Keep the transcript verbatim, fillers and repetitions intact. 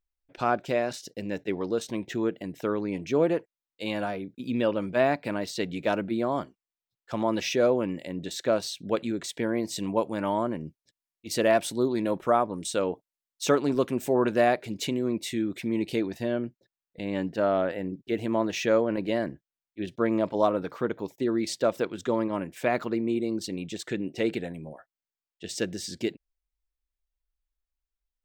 podcast and that they were listening to it and thoroughly enjoyed it. And I emailed them back and I said, you got to be on. Come on the show and, and discuss what you experienced and what went on. And he said, absolutely, no problem. So certainly looking forward to that, continuing to communicate with him and uh, and get him on the show. And again, he was bringing up a lot of the critical theory stuff that was going on in faculty meetings, and he just couldn't take it anymore. Just said, this is getting